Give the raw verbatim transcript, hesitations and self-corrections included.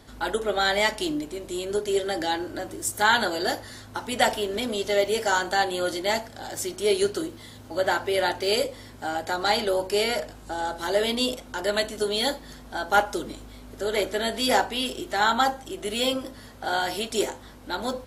අඩු ප්‍රමාණයක් ඉන්නේ. ඉතින් තීන්දුව තීරණ ගන්න ස්ථානවල අපි දකින්නේ මීට වැඩිය කාන්තා නියෝජනයක් සිටිය යුතුයි. මොකද අපේ රටේ තමයි ලෝකයේ පළවෙනි අගමැතිතුමිය පත් උනේ. ඒතකොට එතනදී අපි ඊටමත් ඉදිරියෙන් හිටියා. නමුත්